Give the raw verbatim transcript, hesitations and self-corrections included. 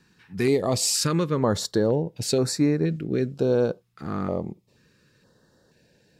They are, some of them are still associated with the um,